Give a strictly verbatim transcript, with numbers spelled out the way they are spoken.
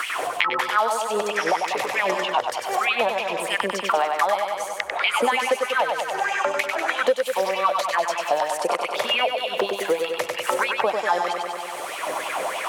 and House Phoenix electric range up to three hundred seventy-five hours. It's nice to try. But before we launch out first to get the Kia E V three frequent helmet